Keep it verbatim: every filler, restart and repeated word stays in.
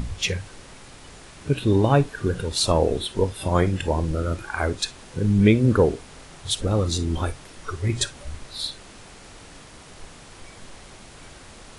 nature. But like little souls will find one another out and mingle, as well as like great ones.